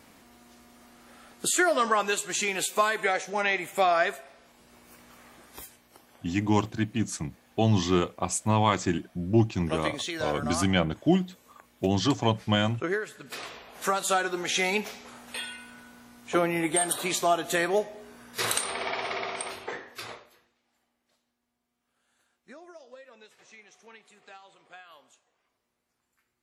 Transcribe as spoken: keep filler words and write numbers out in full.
The serial number on this machine is five dash one eighty-five. Егор Трепицын, он же основатель букинга uh, «Безымянный культ», он же фронтмен. So here's the front side of the machine, showing you again the T-slotted table. The overall weight on this machine is twenty-two thousand pounds.